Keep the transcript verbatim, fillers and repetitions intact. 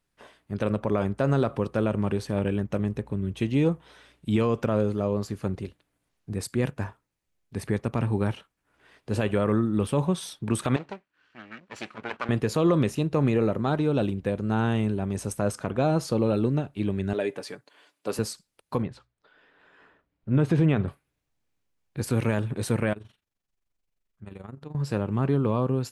Entrando por la ventana, la puerta del armario se abre lentamente con un chillido y otra vez la voz infantil. Despierta, despierta para jugar. Entonces yo abro los ojos bruscamente. Ujú. Estoy completamente solo, me siento, miro el armario, la linterna en la mesa está descargada, solo la luna ilumina la habitación. Entonces comienzo. No estoy soñando. Esto es real, esto es real. Me levanto hacia el armario, lo abro,